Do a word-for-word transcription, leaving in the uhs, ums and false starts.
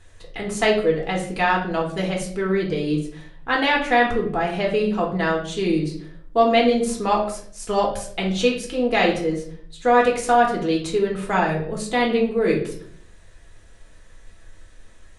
and sacred as the garden of the Hesperides, are now trampled by heavy hobnailed shoes, while men in smocks, slops, and sheepskin gaiters stride excitedly to and fro or stand in groups,